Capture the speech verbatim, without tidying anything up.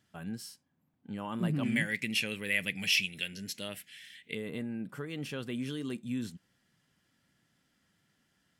guns. You know, unlike mm-hmm. American shows where they have like machine guns and stuff. In, in Korean shows, they usually like use